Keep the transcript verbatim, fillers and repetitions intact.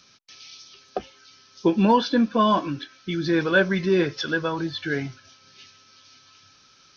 But most important, he was able every day to live out his dream.